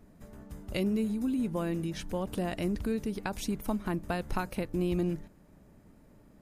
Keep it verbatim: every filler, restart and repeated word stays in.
Ende Juli wollen die Sportler endgültig Abschied vom Handballparkett nehmen.